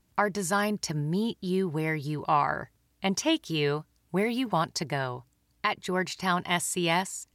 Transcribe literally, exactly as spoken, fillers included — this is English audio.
are designed to meet you where you are and take you where you want to go. At Georgetown S C S,